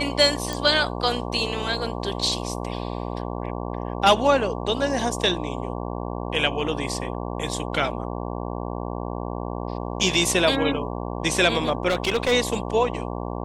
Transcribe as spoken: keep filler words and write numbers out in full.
Entonces, bueno, continúa con tu chiste. Abuelo, ¿dónde dejaste al niño? El abuelo dice, en su cama. Y dice el abuelo, dice la mamá, pero aquí lo que hay es un pollo.